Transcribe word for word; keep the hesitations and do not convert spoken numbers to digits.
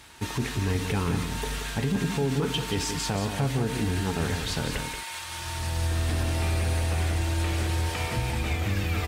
Country Made Guy. I didn't record much of this, so I'll cover it in another episode.